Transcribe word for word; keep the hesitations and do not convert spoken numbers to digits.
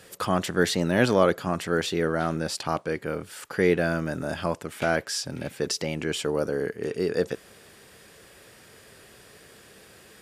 controversy, and there's a lot of controversy around this topic of kratom and the health effects and if it's dangerous or whether if it